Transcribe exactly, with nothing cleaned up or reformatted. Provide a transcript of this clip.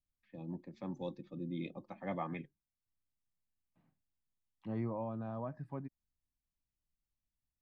يعني ممكن فاهم في وقت الفاضي دي اكتر حاجه بعملها. ايوه اه، انا وقت فاضي